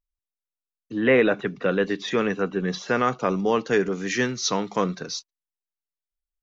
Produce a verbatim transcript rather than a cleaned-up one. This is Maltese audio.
Illejla tibda l-edizzjoni ta' din is-sena tal-Malta Eurovision Song Contest.